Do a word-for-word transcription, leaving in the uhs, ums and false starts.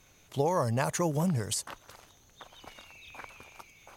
Flora are natural wonders.